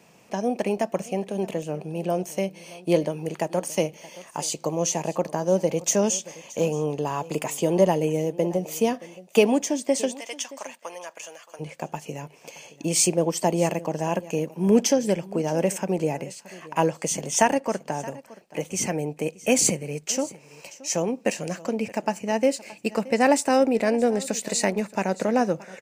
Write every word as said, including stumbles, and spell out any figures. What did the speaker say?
un treinta por ciento entre el dos mil once y el dos mil catorce, así como se ha recortado derechos en la aplicación de la ley de dependencia, que muchos de esos derechos corresponden a personas con discapacidad. Y sí me gustaría recordar que muchos de los cuidadores familiares a los que se les ha recortado precisamente ese derecho son personas con discapacidades y que Cospedal ha estado mirando en estos tres años para otro lado.